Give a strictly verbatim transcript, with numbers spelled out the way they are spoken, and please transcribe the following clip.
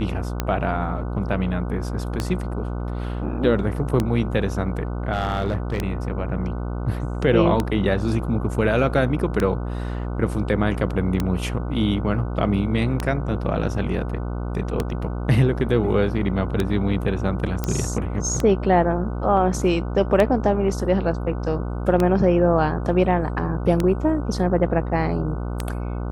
fijas para contaminantes específicos. De verdad que fue muy interesante uh, la experiencia para mí. Pero sí. Aunque ya eso sí como que fuera de lo académico, pero, pero fue un tema del que aprendí mucho. Y bueno, a mí me encanta toda la salida de, de todo tipo. Es lo que te puedo decir y me ha parecido muy interesante las tuyas, por ejemplo. Sí, claro. Oh, sí, te podría contar mil historias al respecto. Por lo menos he ido a, también a, a Pianguita, que es una playa por acá en...